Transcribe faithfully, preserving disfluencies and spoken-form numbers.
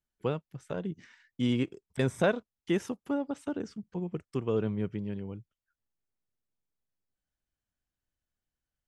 puedan pasar y, y pensar que eso pueda pasar es un poco perturbador en mi opinión igual.